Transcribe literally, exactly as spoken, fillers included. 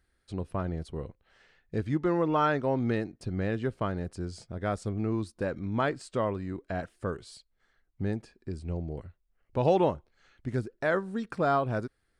personal finance world. If you've been relying on Mint to manage your finances, I got some news that might startle you at first. Mint is no more. But hold on, because every cloud has